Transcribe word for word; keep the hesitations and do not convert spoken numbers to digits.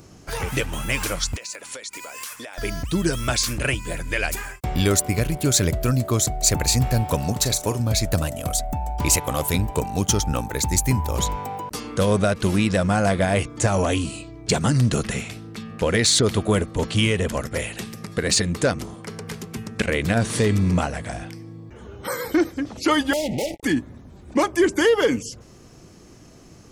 Demonegros Desert Festival, la aventura más raver del año. Los cigarrillos electrónicos se presentan con muchas formas y tamaños y se conocen con muchos nombres distintos. Toda tu vida Málaga ha estado ahí, llamándote. Por eso tu cuerpo quiere volver. Presentamos Renace en Málaga. ¡Soy yo, Monty! ¡Monty Stevens!